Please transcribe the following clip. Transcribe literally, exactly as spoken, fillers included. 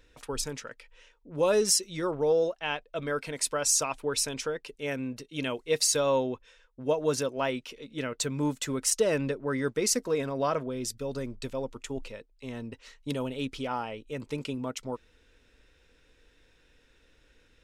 software-centric. Was your role at American Express software-centric? And, you know, if so, what was it like, you know, to move to Extend, where you're basically in a lot of ways building developer toolkit and, you know, an A P I and thinking much more